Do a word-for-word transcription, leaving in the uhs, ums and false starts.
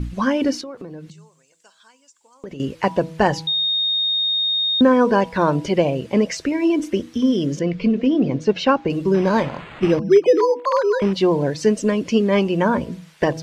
Wide assortment of jewelry of the highest quality at the best. Blue Nile dot com today and experience the ease and convenience of shopping Blue Nile, the original online jeweler since nineteen ninety-nine. That's